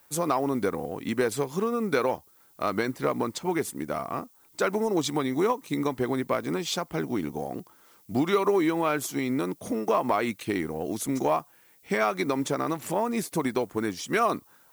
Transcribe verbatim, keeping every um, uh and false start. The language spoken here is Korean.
서 나오는 대로, 입에서 흐르는 대로 아, 멘트를 한번 쳐보겠습니다. 짧은 건 오십 원이고요. 긴 건 백 원이 빠지는 샵팔구일공. 무료로 이용할 수 있는 콩과 마이케이로 웃음과 해악이 넘쳐나는 퍼니 스토리도 보내주시면